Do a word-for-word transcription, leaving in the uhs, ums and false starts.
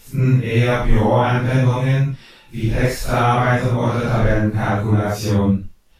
eher Büroanwendungen wie Textverarbeitung oder Tabellenkalkulation.